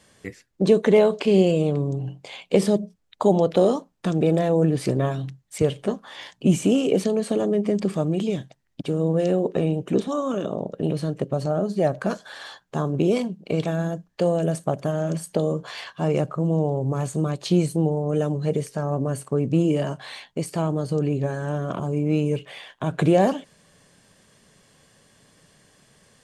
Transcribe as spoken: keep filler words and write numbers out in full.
Es- Yo creo que mm, eso, como todo, también ha evolucionado, ¿cierto? Y sí, eso no es solamente en tu familia. Yo veo, e incluso en los antepasados de acá, también era todas las patadas, todo, había como más machismo, la mujer estaba más cohibida, estaba más obligada a vivir, a criar